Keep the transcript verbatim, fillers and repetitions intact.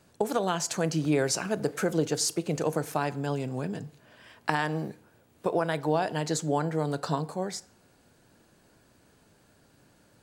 Over the last twenty years, I've had the privilege of speaking to over five million women. And, but when I go out and I just wander on the concourse,